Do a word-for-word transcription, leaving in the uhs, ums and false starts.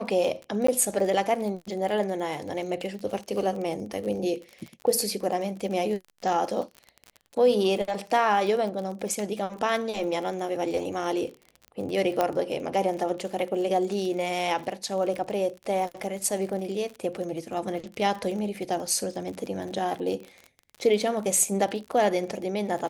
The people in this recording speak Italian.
che a me il sapore della carne in generale non è, non è mai piaciuto particolarmente, quindi questo sicuramente mi ha aiutato. Poi in realtà io vengo da un paesino di campagna e mia nonna aveva gli animali, quindi io ricordo che magari andavo a giocare con le galline, abbracciavo le caprette, accarezzavo i coniglietti e poi mi ritrovavo nel piatto, io mi rifiutavo assolutamente di mangiarli. Cioè diciamo che sin da piccola dentro di me è nata